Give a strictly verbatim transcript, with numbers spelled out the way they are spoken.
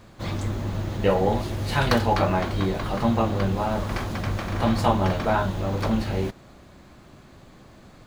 เดี๋ยวช่างจะโทรกลับมาอีกทีเขาต้องประเมินว่าต้องซ่อมอะไรบ้างเราต้องใช้